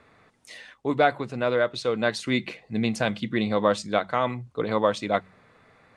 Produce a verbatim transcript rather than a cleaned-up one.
We'll be back with another episode next week. In the meantime, keep reading hail varsity dot com. Go to hail varsity dot com.